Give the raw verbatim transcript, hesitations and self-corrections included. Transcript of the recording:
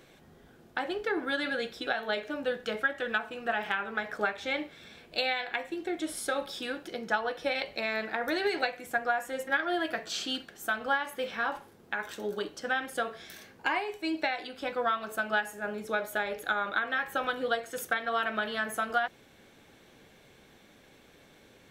I think they're really, really cute. I like them. They're different. They're nothing that I have in my collection. And I think they're just so cute and delicate. And I really, really like these sunglasses. They're not really like a cheap sunglass. They have actual weight to them. So I think that you can't go wrong with sunglasses on these websites. Um, I'm not someone who likes to spend a lot of money on sunglasses.